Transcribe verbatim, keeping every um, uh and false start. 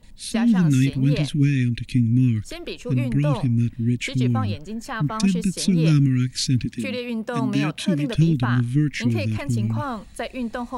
加上咸野，先比出运动，食指放眼睛下方是咸野。剧烈运动没有特定的比法，您可以看情况在运动后。